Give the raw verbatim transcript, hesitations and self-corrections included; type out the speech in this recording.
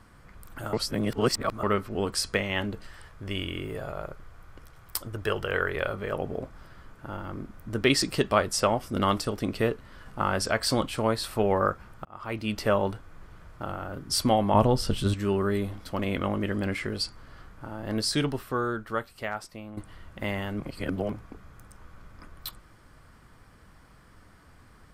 Uh, this thing is sort of will expand the uh, the build area available. Um, the basic kit by itself, the non-tilting kit, uh, is an excellent choice for uh, high detailed uh, small models such as jewelry, twenty-eight millimeter miniatures, uh, and is suitable for direct casting and